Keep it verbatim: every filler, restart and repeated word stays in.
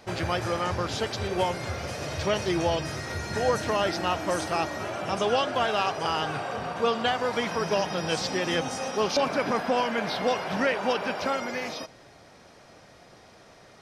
You might remember sixty-one twenty-one, four tries in that first half, and the one by that man will never be forgotten in this stadium. We'll what a performance, what grit, what determination.